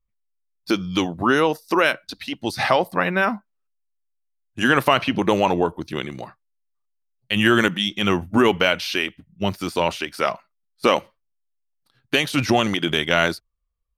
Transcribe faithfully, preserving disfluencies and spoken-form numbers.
to the real threat to people's health right now, you're going to find people don't want to work with you anymore. And you're going to be in a real bad shape once this all shakes out. So thanks for joining me today, guys.